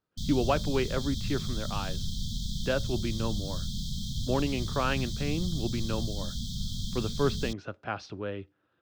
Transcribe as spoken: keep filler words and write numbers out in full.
He will wipe away every tear from their eyes. Death will be no more. Mourning and crying and pain will be no more, for the first things have passed away.